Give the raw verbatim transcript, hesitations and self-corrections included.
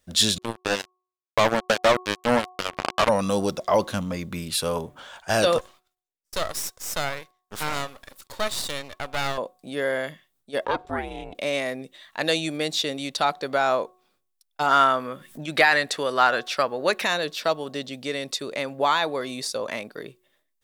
just knew that if I went back out there doing something, I don't know what the outcome may be. So I had so, to. So, sorry. Um, question about your your upbringing, and I know you mentioned you talked about um, you got into a lot of trouble. What kind of trouble did you get into, and why were you so angry?